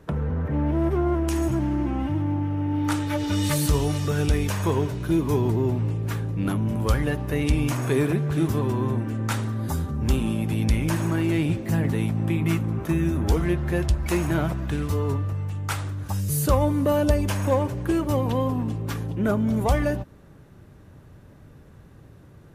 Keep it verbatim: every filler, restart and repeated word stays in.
சோம்பலை போக்குவோம், நம் வளத்தை பெருக்குவோம், நீதி நேர்மையை கடைபிடித்து ஒழுக்கத்தை நாட்டுவோம். சோம்பலை போக்குவோம், நம் வள